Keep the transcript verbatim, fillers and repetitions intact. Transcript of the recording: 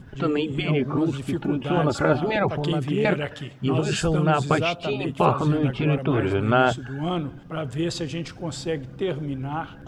Тонный берег русских размеров вверх и вышел на почти паханную территорию, на